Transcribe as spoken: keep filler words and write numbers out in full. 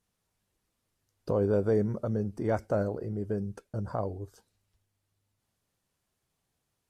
Doedd e ddim yn mynd i adael i mi fynd yn hawdd.